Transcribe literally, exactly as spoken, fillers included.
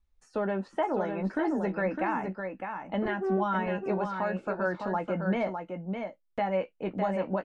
sort of settling, sort of and Cruz is a great guy. A great guy, and that's mm-hmm. why and that's it was why hard for her to like admit, to like admit that it it that wasn't it, what